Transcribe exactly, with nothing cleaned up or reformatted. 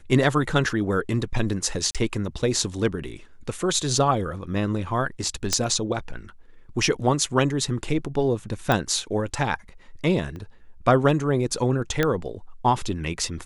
In every country where independence has taken the place of liberty, the first desire of a manly heart is to possess a weapon, which at once renders him capable of defense or attack, and, by rendering its owner terrible, often makes him